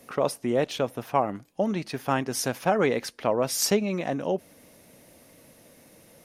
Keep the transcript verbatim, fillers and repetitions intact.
across the edge of the farm, only to find a Safari Explorer singing an open